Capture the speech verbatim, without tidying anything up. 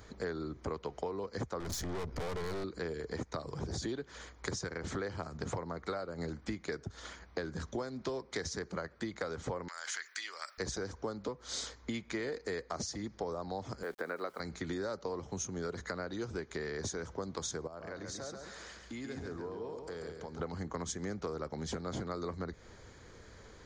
el protocolo establecido por el eh, Estado, es decir, que se refleja de forma clara en el ticket el descuento, que se practica de forma efectiva ese descuento y que eh, así podamos eh, tener la tranquilidad todos los consumidores canarios de que ese descuento se va a realizar y desde luego eh, pondremos en conocimiento de la Comisión Nacional de los Mercados